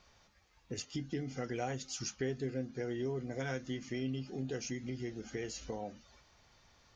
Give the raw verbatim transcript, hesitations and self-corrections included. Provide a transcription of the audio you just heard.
Es gibt im Vergleich zu späteren Perioden relativ wenig unterschiedliche Gefäßformen.